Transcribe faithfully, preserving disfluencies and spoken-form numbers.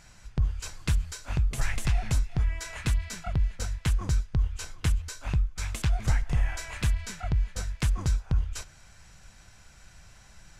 Right there.